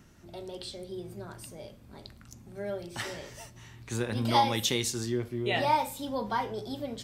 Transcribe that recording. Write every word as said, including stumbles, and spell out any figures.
and make sure he is not sick, like really sick. Cause it because normally chases you if you. Yeah. Yes, he will bite me. Even